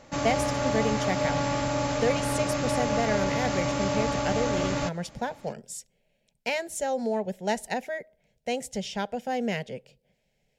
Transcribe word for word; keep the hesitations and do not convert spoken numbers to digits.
Best converting checkout, thirty-six percent better on average compared to other leading commerce platforms. And sell more with less effort thanks to Shopify Magic.